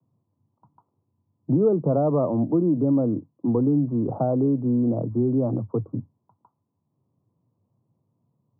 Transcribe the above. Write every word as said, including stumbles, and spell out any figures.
Diwal Taraba on ɓuri demal mbolumji ha leydi Najeriya no foti.